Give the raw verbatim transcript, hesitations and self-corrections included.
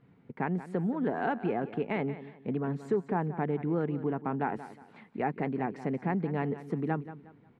Kan semula P L K N yang dimansuhkan pada dua ribu lapan belas. Ia akan dilaksanakan dengan sembilan